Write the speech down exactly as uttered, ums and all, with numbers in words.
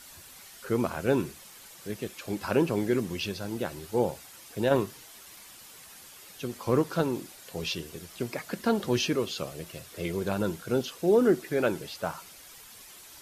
그 말은 이렇게 종, 다른 종교를 무시해서 하는 게 아니고 그냥 좀 거룩한 도시, 좀 깨끗한 도시로서 이렇게 되고자 하는 그런 소원을 표현한 것이다.